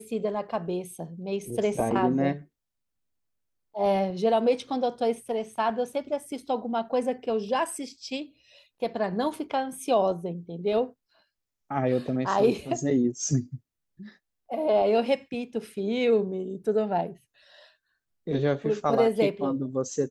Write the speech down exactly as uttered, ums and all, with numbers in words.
adoecida na cabeça, meio Isso aí, estressada. né? É, geralmente, quando eu estou estressada, eu sempre assisto alguma coisa que eu já assisti, que é para não ficar ansiosa, entendeu? Ah, eu também sou de Aí fazer isso. é, eu repito o filme e tudo mais. Eu já ouvi Por, por falar que exemplo, quando você